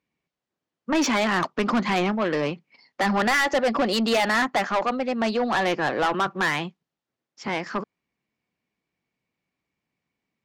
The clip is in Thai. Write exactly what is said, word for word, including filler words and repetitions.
ไม่ใช้ค่ะ เป็นคนไทยทั้งหมดเลย แต่หัวหน้าจะเป็นคนอินเดียนะ แต่เขาก็ไม่ได้มายุ่งอะไรกับเรามากมาย ใช่เขา